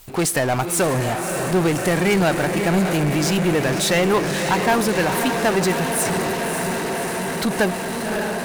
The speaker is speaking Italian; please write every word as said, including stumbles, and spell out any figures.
Questa è l'Amazzonia, dove il terreno è praticamente invisibile dal cielo a causa della fitta vegetazione. Tuttavia